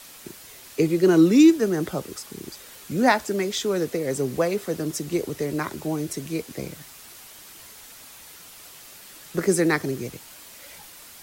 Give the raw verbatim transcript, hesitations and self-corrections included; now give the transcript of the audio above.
If you're going to leave them in public schools, you have to make sure that there is a way for them to get what they're not going to get there. Because they're not going to get it.